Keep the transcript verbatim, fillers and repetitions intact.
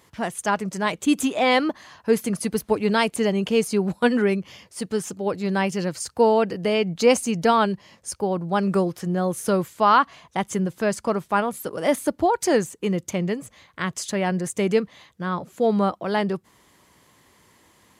starting tonight. T T M hosting SuperSport United. And in case you're wondering, SuperSport United have scored there. Jesse Don scored one goal to nil so far. That's in the first quarterfinals. So there's supporters in attendance at Thohoyandou Stadium. Now, former Orlando